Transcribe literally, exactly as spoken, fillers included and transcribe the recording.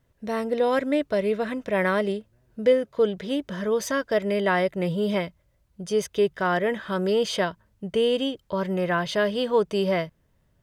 बैंगलोर में परिवहन प्रणाली बिलकुल भी भरोसा करने लायक नहीं है, जिसके कारण हमेशा देरी और निराशा ही होती है।